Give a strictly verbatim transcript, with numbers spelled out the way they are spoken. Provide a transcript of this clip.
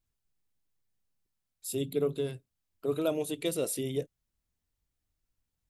Sí, creo que, creo que la música es así.